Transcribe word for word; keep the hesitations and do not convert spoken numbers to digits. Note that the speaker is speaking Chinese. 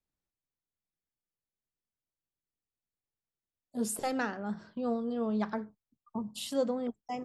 就塞满了，用那种牙，哦，吃的东西塞。